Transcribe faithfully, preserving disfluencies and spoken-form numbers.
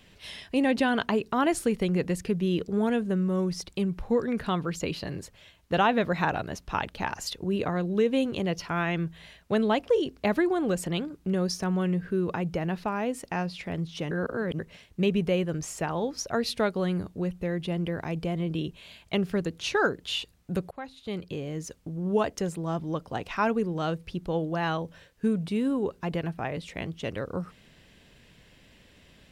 You know, John, I honestly think that this could be one of the most important conversations that I've ever had on this podcast. We are living in a time when likely everyone listening knows someone who identifies as transgender, or maybe they themselves are struggling with their gender identity. And for the church, the question is, what does love look like? How do we love people well who do identify as transgender? Or